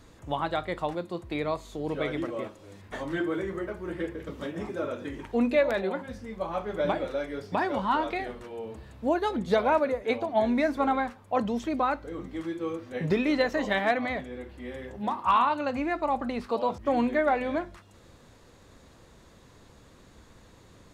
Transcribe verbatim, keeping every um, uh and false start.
वहाँ जाके खाओगे तो तेरह सौ रुपए की पड़ती है। मम्मी बोलेगी बेटा पूरे महीने की ज्यादा चाहिए। उनके वैल्यू में इसलिए वहाँ पे वैल्यू अलग है उसकी। भाई वहाँ के वो जो जगह बढ़िया, एक तो एम्बियंस बना हुआ है और दूसरी बात उनकी भी तो दिल्ली जैसे शहर में आग लगी हुई है प्रॉपर्टीज को, तो उनके वैल्यू में